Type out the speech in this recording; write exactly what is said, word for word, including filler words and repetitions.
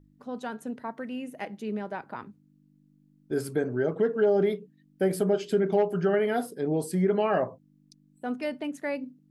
cole johnson properties at gmail dot com. This has been Real Quick Realty. Thanks so much to Nicole for joining us, and we'll see you tomorrow. Sounds good. Thanks, Greg.